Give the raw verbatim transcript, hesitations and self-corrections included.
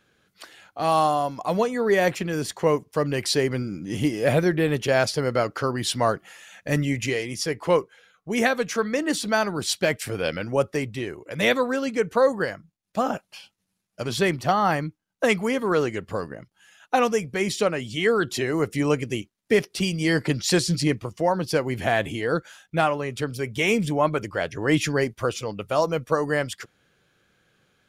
Um, I want your reaction to this quote from Nick Saban. He, Heather Dinich asked him about Kirby Smart and U G A. And he said, quote, "We have a tremendous amount of respect for them and what they do, and they have a really good program. But at the same time, I think we have a really good program. I don't think based on a year or two, if you look at the fifteen-year consistency and performance that we've had here, not only in terms of the games we won, but the graduation rate, personal development programs,